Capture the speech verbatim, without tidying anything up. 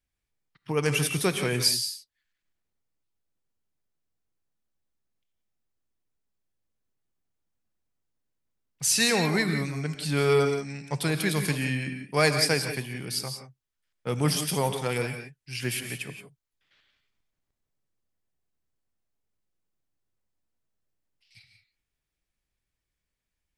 pour la même chose que toi, tu vois. Si, on- oui, oui, même qu'ils, euh, Antoine et tout, ils ont fait du. Ouais, c'est ça, ils ont fait du. Ouais, c'est ça. Euh, moi, juste en train de les regarder. Je l'ai filmé, tu vois.